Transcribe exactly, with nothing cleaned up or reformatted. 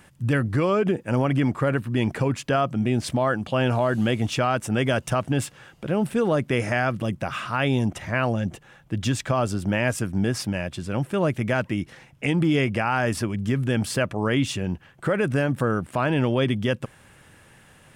They're good, and I want to give them credit for being coached up and being smart and playing hard and making shots, and they got toughness. But I don't feel like they have like the high-end talent that just causes massive mismatches. I don't feel like they got the N B A guys that would give them separation. Credit them for finding a way to get the